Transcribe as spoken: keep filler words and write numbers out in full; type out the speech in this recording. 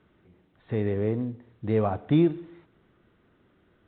se deben debatir